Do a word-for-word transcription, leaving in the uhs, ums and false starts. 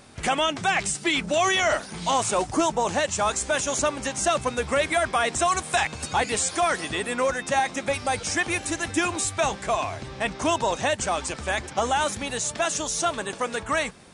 Come on back, Speed Warrior! Also, Quillbolt Hedgehog special summons itself from the graveyard by its own effect. I discarded it in order to activate my Tribute to the Doom spell card. And Quillbolt Hedgehog's effect allows me to special summon it from the grave...